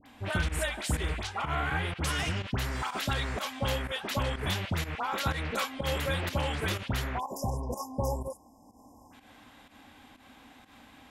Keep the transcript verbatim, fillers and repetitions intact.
That takes it. Alright, I like to move it, move it. I like to move it, move it. I like to move it.